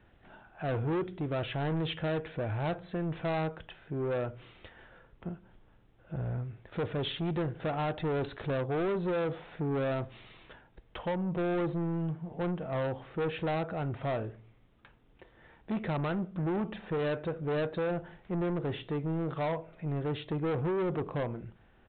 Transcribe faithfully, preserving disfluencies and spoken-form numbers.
erhöht die Wahrscheinlichkeit für Herzinfarkt, für, äh, für verschiedene, für Arteriosklerose, für Thrombosen und auch für Schlaganfall. Wie kann man Blutwerte in den richtigen, in die richtige Höhe bekommen?